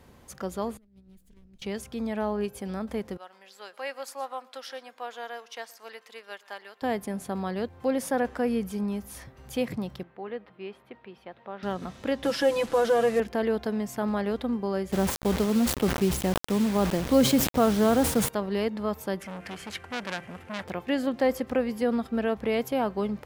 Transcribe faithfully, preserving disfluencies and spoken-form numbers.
сказал замминистра эм че эс генерал-лейтенант Этибар Мирзоев. По его словам, в тушении пожара участвовали три вертолета, один самолет, более сорока единиц техники, более двухсот пятидесяти пожарных. При тушении пожара вертолетами и самолетом было израсходовано сто пятьдесят тонн воды. Площадь пожара составляет двадцать один тысяч квадратных метров. В результате проведенных мероприятий огонь